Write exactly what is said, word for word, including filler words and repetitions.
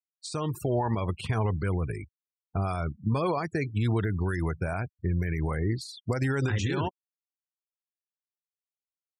some form of accountability. Uh, Mo, I think you would agree with that in many ways, whether you're in the I gym. Do.